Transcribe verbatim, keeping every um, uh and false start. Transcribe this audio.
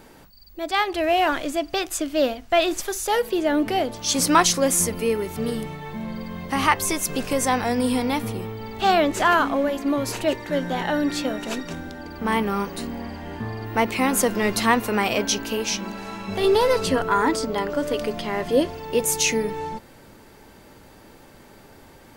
Madame de Rayon is a bit severe, but it's for Sophie's own good. She's much less severe with me. Perhaps it's because I'm only her nephew. Parents are always more strict with their own children. Mine aren't. My parents have no time for my education. They know that your aunt and uncle take good care of you. It's true.